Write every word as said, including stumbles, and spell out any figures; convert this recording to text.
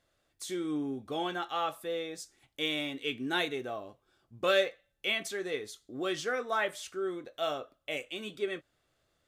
to go into office and ignite it all. But answer this. Was your life screwed up at any given